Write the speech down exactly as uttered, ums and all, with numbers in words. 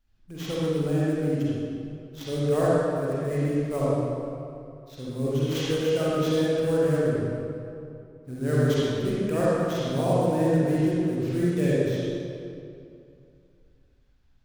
discovered the land of Egypt, so dark that it made him trouble. So Moses stretched out his hand toward heaven, and there was complete darkness in all the land of Egypt for three days.